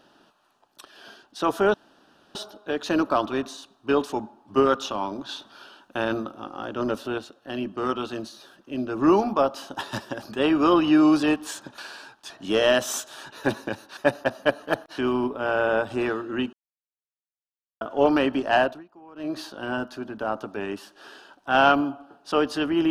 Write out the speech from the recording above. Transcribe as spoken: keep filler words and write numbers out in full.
So first, uh, Xenocantwits built for bird songs. And uh, I don't know if there's any birders in, in the room, but they will use it, yes, to uh, hear rec or maybe add recordings uh, to the database. Um, so it's a really